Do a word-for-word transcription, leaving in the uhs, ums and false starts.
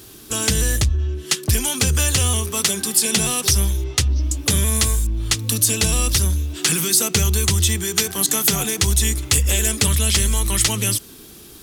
T'es mon bébé love, pas comme toutes ces lobes, hein. Mmh, toutes ces lobes, hein. Elle veut sa paire de Gucci, bébé pense qu'à faire les boutiques. Et elle aime quand je la j'aime quand je prends bien.